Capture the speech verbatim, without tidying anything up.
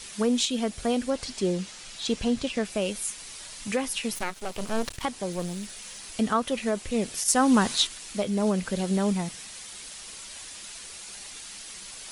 When she had planned what to do, she painted her face, dressed herself like an old peddler woman, and altered her appearance so much that no one could have known her.